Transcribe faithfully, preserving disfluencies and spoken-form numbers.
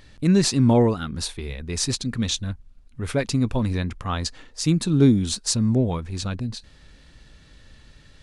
In this immoral atmosphere, the Assistant Commissioner, reflecting upon his enterprise, seemed to lose some more of his identity.